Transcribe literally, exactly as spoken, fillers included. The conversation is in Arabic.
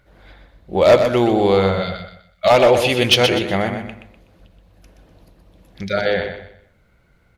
وقبله اه آه، لا، وفي بن شرقي كمان. ده